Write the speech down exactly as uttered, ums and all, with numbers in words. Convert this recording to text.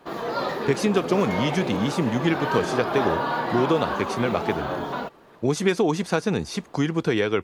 백신 접종은 이 주 뒤 이십육 일부터 시작되고 모더나 백신을 맞게 됩니다. 오십에서 오십사 세는 십구 일부터 예약을